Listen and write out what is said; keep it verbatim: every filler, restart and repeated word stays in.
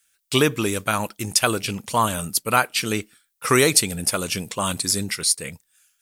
glibly about intelligent clients, but actually creating an intelligent client is interesting.